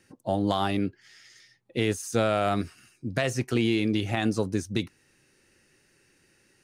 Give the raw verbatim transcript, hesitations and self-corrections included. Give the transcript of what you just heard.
online is um, basically in the hands of this big